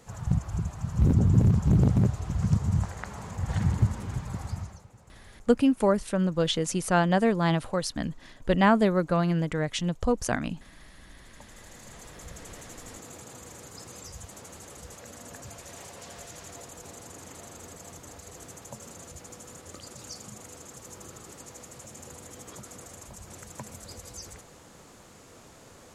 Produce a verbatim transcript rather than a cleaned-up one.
Looking forth from the bushes, he saw another line of horsemen, but now they were going in the direction of Pope's army.